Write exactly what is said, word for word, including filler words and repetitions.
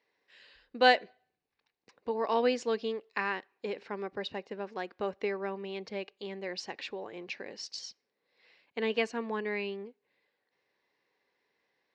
But but we're always looking at it from a perspective of like both their romantic and their sexual interests. And I guess I'm wondering,